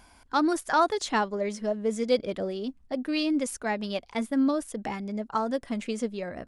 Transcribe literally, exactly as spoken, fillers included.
Almost all the travelers who have visited Italy agree in describing it as the most abandoned of all the countries of Europe.